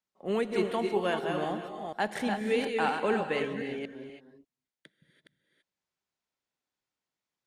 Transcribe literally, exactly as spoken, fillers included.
ont été temporairement attribués à Holbein.